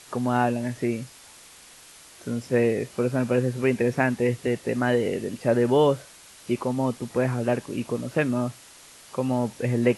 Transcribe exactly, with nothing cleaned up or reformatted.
cómo hablan así. Entonces, por eso me parece súper interesante este tema de, del chat de voz y cómo tú puedes hablar y conocer, ¿no? Cómo es el